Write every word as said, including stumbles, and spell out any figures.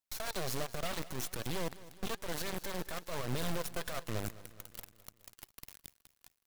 fases lateral i posterior no presenten cap element destacable.